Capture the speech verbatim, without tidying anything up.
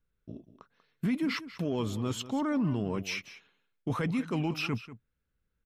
Видишь, поздно, скоро ночь. Уходи-ка лучше